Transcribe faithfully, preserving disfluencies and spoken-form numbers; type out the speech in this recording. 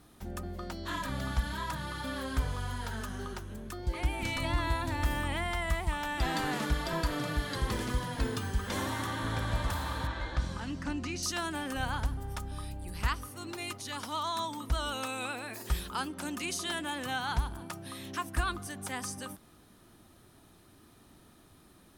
Unconditional love, you have for me, Jehovah. Unconditional love, I've come to testify.